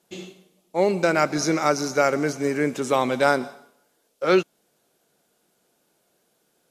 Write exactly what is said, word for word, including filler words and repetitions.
on dənə bizim əzizlərimiz Niro İntizamidən öz